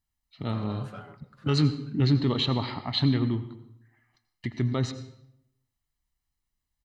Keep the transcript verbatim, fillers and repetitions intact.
آه، فاهمك، فلازم فاهمك. لازم تبقى شبح عشان ياخدوك، تكتب بس.